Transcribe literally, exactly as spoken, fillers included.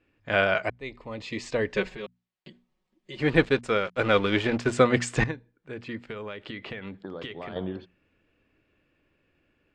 Uh, I think once you start to feel, even if it's a an illusion to some extent, that you feel like you can You're like get con- lying to yourself.